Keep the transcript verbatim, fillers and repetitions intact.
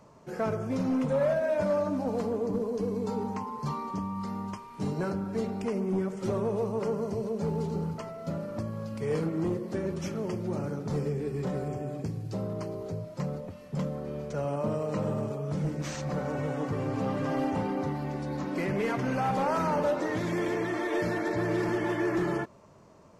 Jardín de amor, una pequeña flor que en mi pecho guardé. Talismán que me hablaba de ti.